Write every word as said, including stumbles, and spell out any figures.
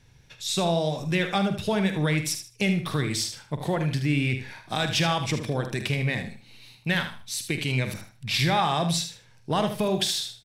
saw their unemployment rates increase, according to the uh, jobs report that came in. Now, speaking of jobs, a lot of folks